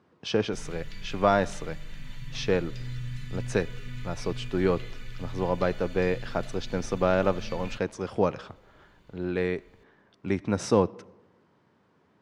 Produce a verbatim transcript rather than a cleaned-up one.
שש עשרה, שבע עשרה של לצאת, לעשות שטויות, לחזור הביתה ב-אחת עשרה שתים עשרה בלילה ושההורים שלך יצרכו עליך, להתנסות,